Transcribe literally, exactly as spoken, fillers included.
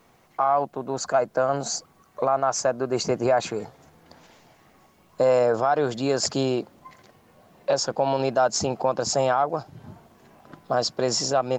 Alto dos Caetanos, lá na sede do Distrito de Riachuelo. É, vários dias que essa comunidade se encontra sem água, mas precisamente